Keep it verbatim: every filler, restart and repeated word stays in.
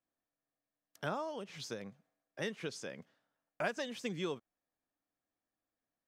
Oh, interesting. Interesting. That's an interesting view of